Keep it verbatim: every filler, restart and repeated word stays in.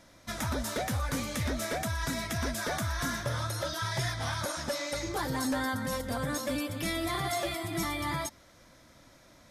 बलमा बेदर देख